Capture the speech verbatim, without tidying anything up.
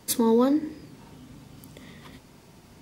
small one.